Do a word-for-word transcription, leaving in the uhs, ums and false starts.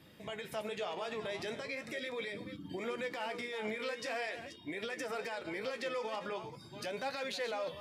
पाटिल साहब ने जो आवाज उठाई जनता के हित के लिए बोले। उन लोगों ने कहा कि निर्लज्ज है, निर्लज्ज सरकार, निर्लज्ज लोग हो आप लोग, जनता का विषय लाओ।